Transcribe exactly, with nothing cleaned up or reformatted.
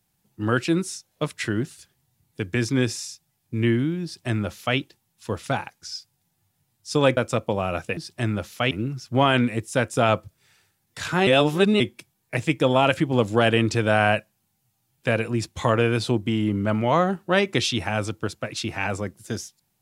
Merchants of Truth, the business news, and the fight for facts. So like that's up a lot of things. And the fightings, one, it sets up kind of, like, I think a lot of people have read into that, that at least part of this will be memoir, right? Because she has a perspective, she has like this